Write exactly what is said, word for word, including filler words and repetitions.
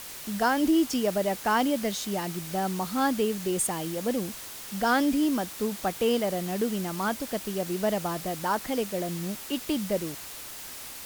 ಗಾಂಧೀಜಿಯವರ ಕಾರ್ಯದರ್ಶಿಯಾಗಿದ್ದ ಮಹಾದೇವ್ ದೇಸಾಯಿಯವರು ಗಾಂಧಿ ಮತ್ತು ಪಟೇಲರ ನಡುವಿನ ಮಾತುಕತೆಯ ವಿವರವಾದ ದಾಖಲೆಗಳನ್ನು ಇಟ್ಟಿದ್ದರು.